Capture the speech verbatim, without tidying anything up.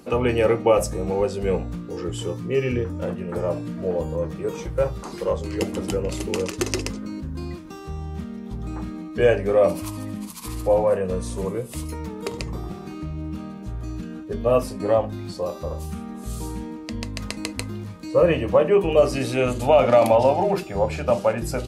Давление рыбацкое мы возьмем, уже все отмерили, один грамм молотого перчика, сразу емкость для настоя, пять грамм поваренной соли, пятнадцать грамм сахара. Смотрите, пойдет у нас здесь два грамма лаврушки, вообще там по рецепту